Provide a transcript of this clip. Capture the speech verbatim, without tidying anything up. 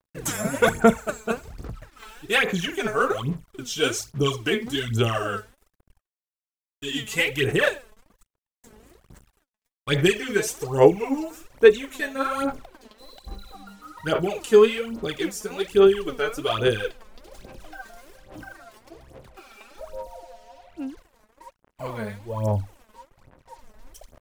Yeah, because you can hurt them. It's just those big dudes are that you can't get hit. Like they do this throw move that you can uh, that won't kill you, like instantly kill you, but that's about it. Okay, well.